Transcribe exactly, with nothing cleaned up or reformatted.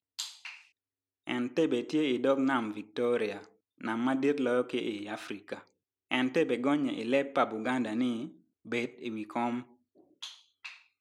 Entebbe tye i dog nam Victoria, nam madit loyo ki i Afrika. Entebbe gonye i leb pa Buganda ni bed i wi kom.